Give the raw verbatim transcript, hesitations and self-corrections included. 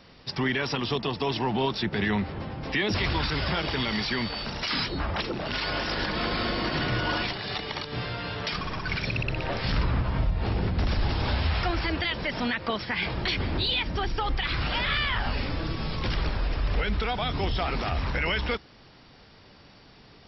Destruirás a los otros dos robots, Hyperion. Tienes que concentrarte en la misión. Concentrarse es una cosa, y esto es otra. Buen trabajo, Sarda, pero esto es...